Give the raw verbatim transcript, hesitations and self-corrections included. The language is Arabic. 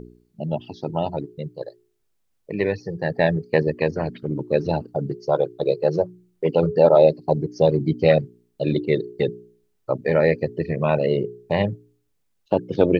لما حصرناها لاتنين تلاته، اللي بس انت هتعمل كذا كذا، هتقول له كذا، هتحدد سعر الحاجه كذا. إيه طب انت ايه رايك احدد سعر دي كام؟ قال لي كده كده. طب ايه رايك اتفق معانا ايه؟ فاهم؟ خدت خبره